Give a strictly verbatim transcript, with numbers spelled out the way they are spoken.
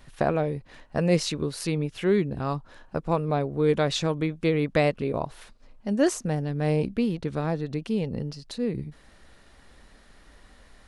fellow, unless you will see me through now, upon my word I shall be very badly off. And this manner may be divided again into two.